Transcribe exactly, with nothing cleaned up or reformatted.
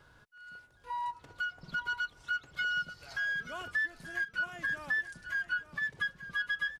Gott schütze den Kaiser!